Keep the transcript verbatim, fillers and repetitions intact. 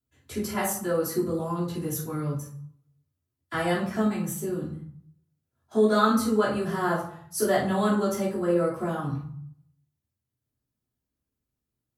to test those who belong to this world. I am coming soon. Hold on to what you have so that no one will take away your crown.